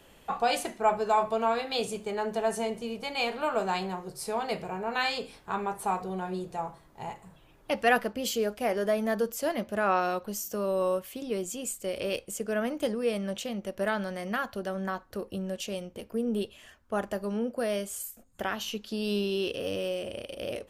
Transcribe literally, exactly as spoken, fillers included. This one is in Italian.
Poi se proprio dopo nove mesi te non te la senti di tenerlo, lo dai in adozione, però non hai ammazzato una vita. Eh. Eh, però capisci, ok, lo dai in adozione, però questo figlio esiste e sicuramente lui è innocente, però non è nato da un atto innocente, quindi porta comunque strascichi e, e